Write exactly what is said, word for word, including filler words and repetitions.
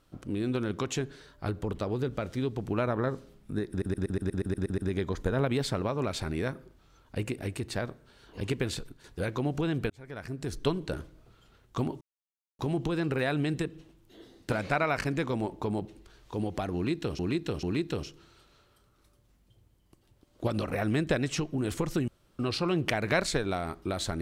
viniendo en el coche al portavoz del Partido Popular a hablar de, de, de, de, de, de, de, de que Cospedal había salvado la sanidad. Hay que, hay que echar, hay que pensar, de verdad, ¿cómo pueden pensar que la gente es tonta? ¿Cómo, cómo pueden realmente tratar a la gente como, como, como parvulitos, bulitos, bulitos? Cuando realmente han hecho un esfuerzo no solo en cargarse la, la sanidad,